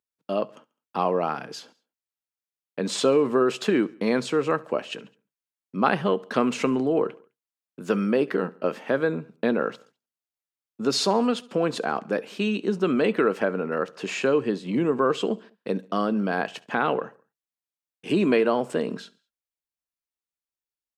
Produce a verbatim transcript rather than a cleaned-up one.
up our eyes. And so verse two answers our question. My help comes from the Lord, the maker of heaven and earth. The psalmist points out that he is the maker of heaven and earth to show his universal and unmatched power. He made all things.